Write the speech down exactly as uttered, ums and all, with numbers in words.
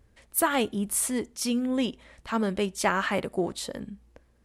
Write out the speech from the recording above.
再一次经历他们被加害的过程。